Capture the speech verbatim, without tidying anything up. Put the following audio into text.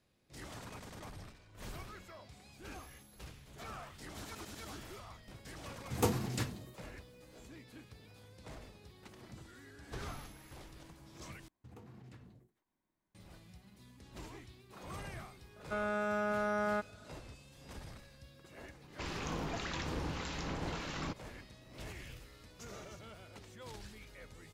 Show me everything.